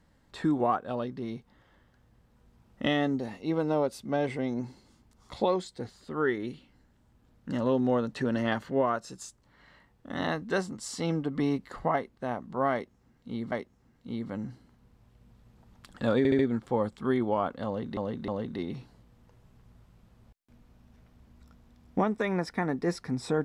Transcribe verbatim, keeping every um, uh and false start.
two watt L E D. And even though it's measuring close to three, you know, a little more than two and a half watts, it's eh, it doesn't seem to be quite that bright even. even. You know, even for a three watt L E D. L E D. One thing that's kind of disconcerting